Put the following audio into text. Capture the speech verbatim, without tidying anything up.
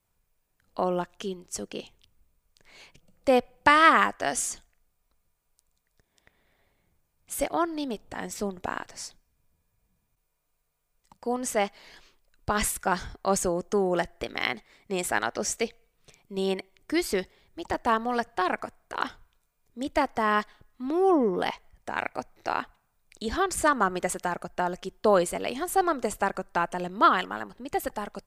olla kintsugi. Tee päätös. Se on nimittäin sun päätös. Kun se paska osuu tuulettimeen, niin sanotusti, niin kysy, mitä tää mulle tarkoittaa. Mitä tää mulle tarkoittaa. Ihan sama, mitä se tarkoittaa jollekin toiselle. Ihan sama, mitä se tarkoittaa tälle maailmalle, mutta mitä se tarkoittaa